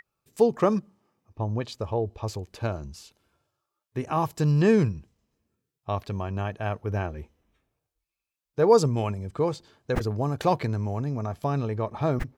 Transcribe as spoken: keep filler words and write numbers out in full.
fulcrum upon which the whole puzzle turns. The afternoon after my night out with Ali. There was a morning, of course. There was a one o'clock in the morning when I finally got home.